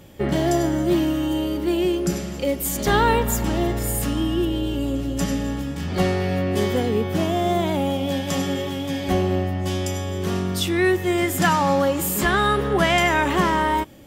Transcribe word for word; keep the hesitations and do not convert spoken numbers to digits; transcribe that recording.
Believing it starts with seeing the very best. Truth is always somewhere high.